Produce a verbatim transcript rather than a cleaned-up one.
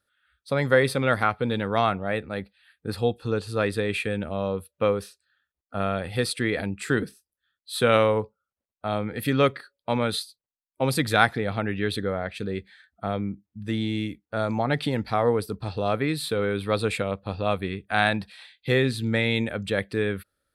Something very similar happened in Iran, right? Like this whole politicization of both uh, history and truth. So um, if you look almost almost exactly one hundred years ago, actually, um, the uh, monarchy in power was the Pahlavis. So it was Reza Shah Pahlavi. And his main objective